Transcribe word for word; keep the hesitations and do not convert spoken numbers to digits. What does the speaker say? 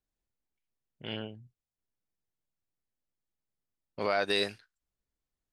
مم. وبعدين.